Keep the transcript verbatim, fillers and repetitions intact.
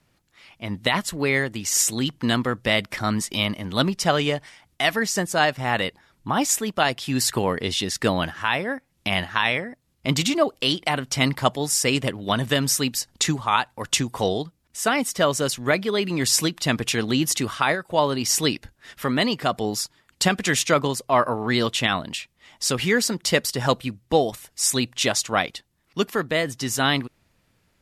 And that's where the Sleep Number bed comes in. And let me tell you, ever since I've had it, my Sleep I Q score is just going higher and higher. And did you know eight out of ten couples say that one of them sleeps too hot or too cold? Science tells us regulating your sleep temperature leads to higher quality sleep. For many couples, temperature struggles are a real challenge. So here are some tips to help you both sleep just right. Look for beds designed with